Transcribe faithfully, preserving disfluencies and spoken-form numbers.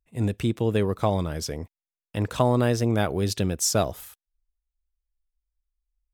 in the people they were colonizing, and colonizing that wisdom itself.